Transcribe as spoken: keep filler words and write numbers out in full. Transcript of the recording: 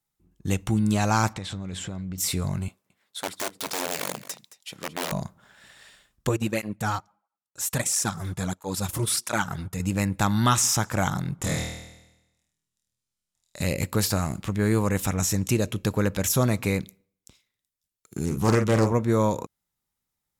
le pugnalate sono le sue ambizioni, sul tutto toglienti, cioè proprio poi diventa stressante la cosa, frustrante, diventa massacrante. E, e questo proprio io vorrei farla sentire a tutte quelle persone che eh, vorrebbero proprio